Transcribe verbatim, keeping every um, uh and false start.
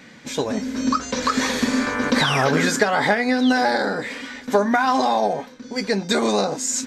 Actually. God, we just gotta hang in there! For Mallow! We can do this!